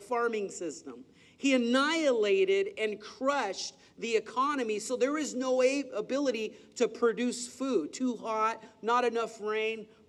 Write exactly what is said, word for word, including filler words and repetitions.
farming system. He annihilated and crushed the economy, so there is no ability to produce food. Too hot, not enough rain,